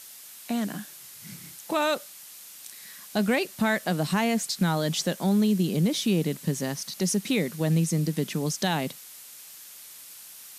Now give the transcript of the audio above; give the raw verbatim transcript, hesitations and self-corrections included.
Anna. Quote, a great part of the highest knowledge that only the initiated possessed disappeared when these individuals died.